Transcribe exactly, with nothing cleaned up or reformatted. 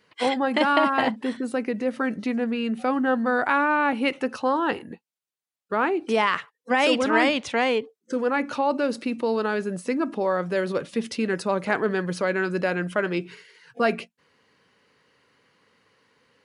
Oh my God, this is like a different, do you know what I mean, phone number. Ah, hit decline. Right? Yeah. Right, so right, I, right. So when I called those people when I was in Singapore, of there was what, fifteen or twelve, I can't remember, so I don't have the data in front of me. Like,